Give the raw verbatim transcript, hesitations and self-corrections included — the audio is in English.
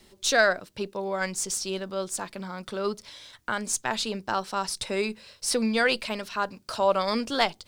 culture of people wearing sustainable second-hand clothes, and especially in Belfast too. So Newry kind of hadn't caught on to it.